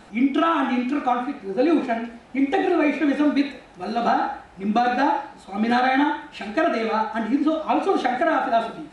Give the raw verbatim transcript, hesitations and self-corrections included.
intra and inter-conflict resolution, integral Vaishnavism with Vallabha, Nimbarda, Swaminarayana, Shankaradeva, and also Shankara philosophy.